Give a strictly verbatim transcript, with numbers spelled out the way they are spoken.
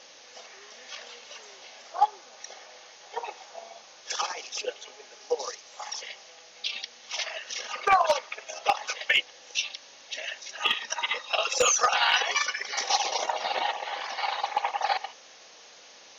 I serve to win the glory. No one can stop me. Is it a surprise?